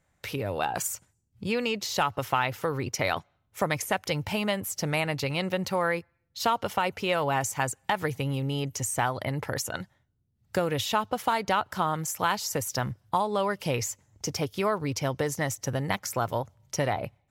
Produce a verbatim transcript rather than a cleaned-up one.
P O S. You need Shopify for retail. From accepting payments to managing inventory, Shopify P O S has everything you need to sell in person. Go to shopify.com slash system, all lowercase, to take your retail business to the next level today.